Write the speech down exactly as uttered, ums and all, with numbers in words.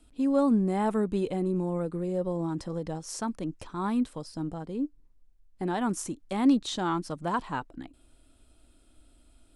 He will never be any more agreeable until he does something kind for somebody, and I don't see any chance of that happening.